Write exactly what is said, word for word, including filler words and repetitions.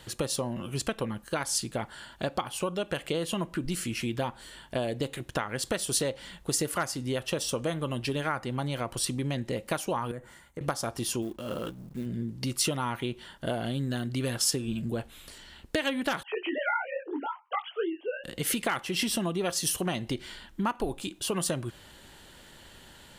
spesso rispetto a una classica eh, password, perché sono più difficili da eh, decriptare. Spesso se queste frasi di accesso vengono generate in maniera possibilmente casuale e basate su eh, dizionari eh, in diverse lingue. Per aiutarci a generare una passphrase efficace ci sono diversi strumenti, ma pochi sono semplici.